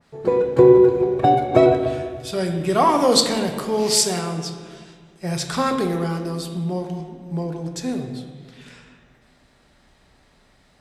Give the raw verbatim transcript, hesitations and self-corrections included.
So I can get all those kind of cool sounds as comping around those modal, modal tunes.